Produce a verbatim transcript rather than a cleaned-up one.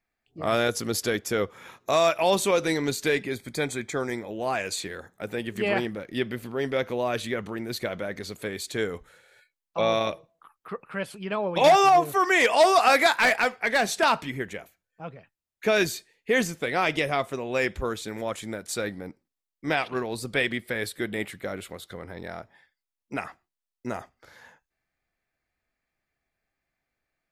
Yeah. Uh, that's a mistake too. Uh, also, I think a mistake is potentially turning Elias here. I think if you yeah. bring back, yeah, if you bring back Elias, you got to bring this guy back as a face too. Oh, uh, Chris, you know what? We oh, for me, oh, I got, I, I, I got to stop you here, Jeff. Okay. Because here's the thing: I get how for the lay person watching that segment, Matt Riddle is a baby face, good natured guy, just wants to come and hang out. Nah, nah.